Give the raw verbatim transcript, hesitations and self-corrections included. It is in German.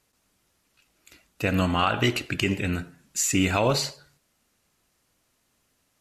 Der Normalweg beginnt in Seehaus.